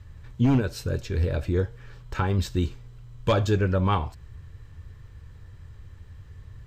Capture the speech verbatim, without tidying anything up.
units that you have here times the budgeted amount.